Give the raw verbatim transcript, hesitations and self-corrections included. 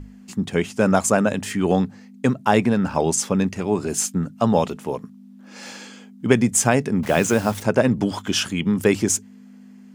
Töchter nach seiner Entführung im eigenen Haus von den Terroristen ermordet wurden. Über die Zeit in Geiselhaft hat er ein Buch geschrieben, welches